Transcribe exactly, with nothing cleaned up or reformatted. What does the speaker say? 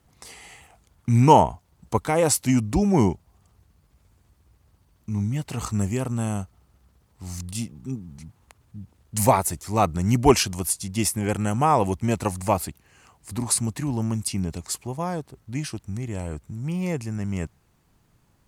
Но пока я стою, думаю, ну, метрах, наверное, в двадцать, ладно, не больше двадцати, десять, наверное, мало, вот метров двадцать. Вдруг смотрю, ламантины так всплывают, дышат, ныряют, медленно-медленно.